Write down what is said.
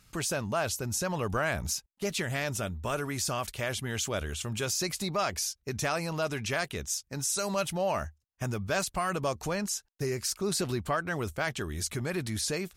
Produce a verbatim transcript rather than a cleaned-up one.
percent less than similar brands. Get your hands on buttery soft cashmere sweaters from just sixty bucks, Italian leather jackets, and so much more. And the best part about Quince, they exclusively partner with factories committed to safe,